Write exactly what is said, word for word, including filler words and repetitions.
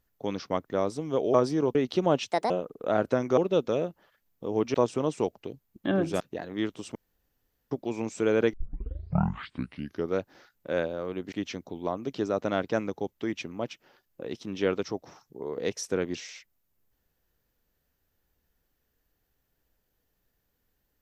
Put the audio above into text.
konuşmak lazım ve o Gazi Rota iki maçta da Erten Gaor'da da e, hoca rotasyona soktu. Evet. Güzel. Yani Virtus çok uzun sürelere üç dakikada e, öyle bir şey için kullandı ki zaten erken de koptuğu için maç e, ikinci yarıda çok e, ekstra bir